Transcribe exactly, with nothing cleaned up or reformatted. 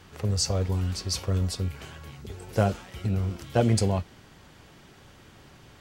from the sidelines as friends, and that, you know, that means a lot.